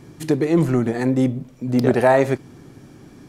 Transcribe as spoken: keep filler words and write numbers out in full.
te beïnvloeden. En die, die ja. bedrijven